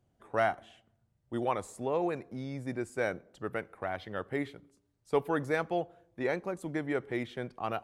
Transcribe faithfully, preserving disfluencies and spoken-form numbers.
Crash. We want a slow and easy descent to prevent crashing our patients. So for example, the N C L E X will give you a patient on an